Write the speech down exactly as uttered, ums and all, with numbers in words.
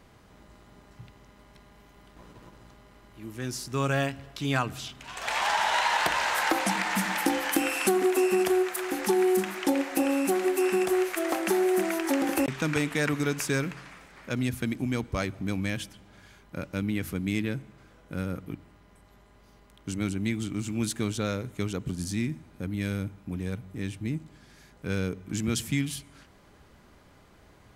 E o vencedor é Kim Alves. Também quero agradecer a minha família, o meu pai, o meu mestre, a, a minha família, a, os meus amigos, os músicos que eu já, que eu já produzi, a minha mulher, Yasmin, os meus filhos.